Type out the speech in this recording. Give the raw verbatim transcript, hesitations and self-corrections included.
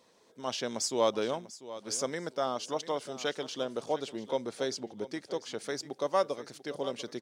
מה שהם עשו עד היום, ושמים את ה-שלושת אלפים שקל שלהם בחודש במקום בפייסבוק, בטיק טוק, שפייסבוק עבד, רק הבטיחו להם שטיק